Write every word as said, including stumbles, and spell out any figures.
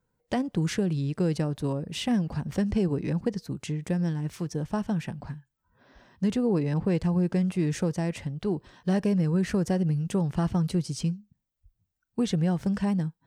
单独设立一个叫做善款分配委员会的组织，专门来负责发放善款。那这个委员会它会根据受灾程度来给每位受灾的民众发放救济金。为什么要分开呢？